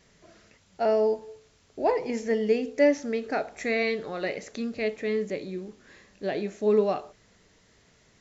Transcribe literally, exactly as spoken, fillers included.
uh what is the latest makeup trend or like skincare trends that you like you follow up